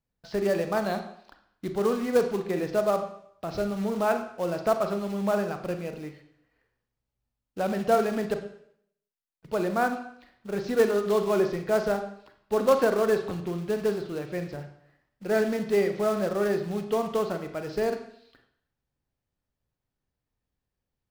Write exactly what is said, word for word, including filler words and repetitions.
serie alemana, y por un Liverpool que le estaba pasando muy mal, o la está pasando muy mal en la Premier League. Lamentablemente, el equipo alemán recibe los dos goles en casa por dos errores contundentes de su defensa. Realmente fueron errores muy tontos a mi parecer.